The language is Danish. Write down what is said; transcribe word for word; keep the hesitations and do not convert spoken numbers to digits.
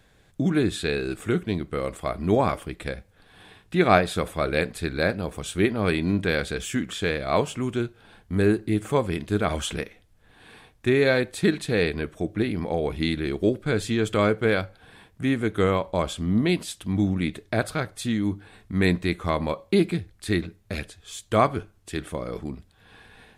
Uledsagede flygtningebørn fra Nordafrika. De rejser fra land til land og forsvinder, inden deres asylsag er afsluttet, med et forventet afslag. Det er et tiltagende problem over hele Europa, siger Støjberg. Vi vil gøre os mindst muligt attraktive, men det kommer ikke til at stoppe, tilføjer hun.